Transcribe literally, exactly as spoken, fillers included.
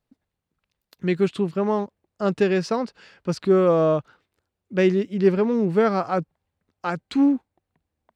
mais que je trouve vraiment intéressante parce que euh, bah, il, est, il est vraiment ouvert à, à, à tout